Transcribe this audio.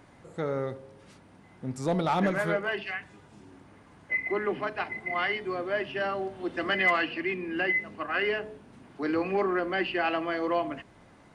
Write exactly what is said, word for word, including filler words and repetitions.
انتظام العمل تمام يا باشا، كله فتح في مواعيده يا باشا، وثمانية وعشرين لجنه فرعيه، والامور ماشيه على ما يرام.